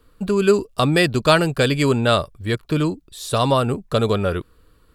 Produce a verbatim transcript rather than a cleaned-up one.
జంతువులు అమ్మే దుకాణం కలిగి ఉన్న వ్యక్తులు, సామాను కనుగొన్నారు.